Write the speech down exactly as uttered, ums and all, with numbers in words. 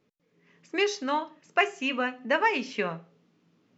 Смешно, спасибо, давай еще.